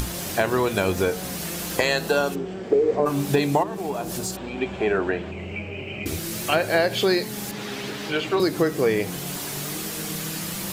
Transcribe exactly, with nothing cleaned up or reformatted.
Everyone knows it. And um, they, are, they marvel at this communicator ring. I actually, just really quickly,